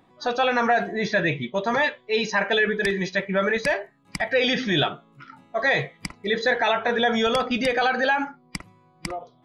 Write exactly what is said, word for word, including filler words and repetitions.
So চলেন আমরা জিনিসটা দেখি। প্রথমে এই সার্কেলের ভিতরে এই জিনিসটা কিভাবে নিছে, একটা ইলিপস নিলাম। ওকে, ইলিপসের কালারটা দিলাম ইয়েলো, কি দিয়ে কালার দিলাম?